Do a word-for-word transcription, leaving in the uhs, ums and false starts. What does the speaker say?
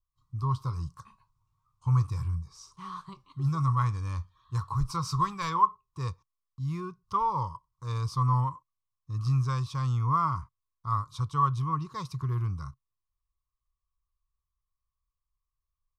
どうしたらいいか褒めてやるんです。みんなの前でね、いやこいつはすごいんだよって言うと、えー、その人材社員はあ社長は自分を理解してくれるんだ。